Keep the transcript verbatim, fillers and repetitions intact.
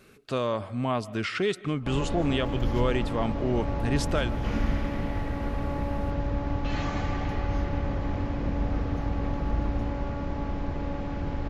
Mazda шесть. Ну, безусловно, я буду говорить вам о рестайле.